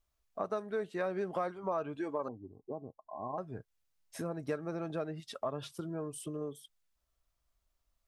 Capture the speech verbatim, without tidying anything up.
Adam diyor ki yani benim kalbim ağrıyor diyor, bana geliyor. Yani abi, siz hani gelmeden önce hani hiç araştırmıyor musunuz?